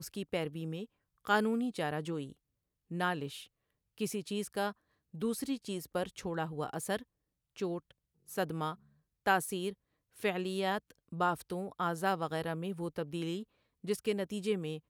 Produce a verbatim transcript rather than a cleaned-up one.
اس کی پیروی میں قانونی چارہ جوئی نالش، کسی چیز کا دوسری چیز پر چھوڑا ہوا اثر، چوٹ، صدمہ، تاثیر، فعلیات، بافتوں، اعضاء وغیرہ میں وہ تبدیلی جس کے نتیجے میں